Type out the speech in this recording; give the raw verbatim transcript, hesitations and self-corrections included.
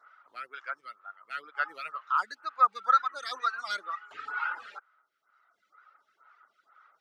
வானவில் காந்தி வந்துட்டாங்க. ராகுல் காந்தி வரட்டும். அடுத்த பிரதமர் ராகுல் காந்தி நல்லா இருக்கும்.